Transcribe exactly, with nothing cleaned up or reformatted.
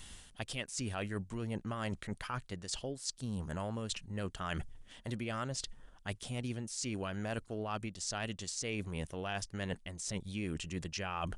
I can't see how your brilliant mind concocted this whole scheme in almost no time. And to be honest, I can't even see why Medical Lobby decided to save me at the last minute and sent you to do the job.